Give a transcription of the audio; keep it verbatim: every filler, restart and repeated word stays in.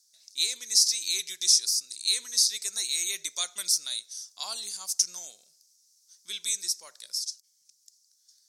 ఏ ministry ఏ duties చేస్తుంది, ఏ ministry కింద ఏ ఏ departments ఉన్నాయి, all you have to know will be in this podcast.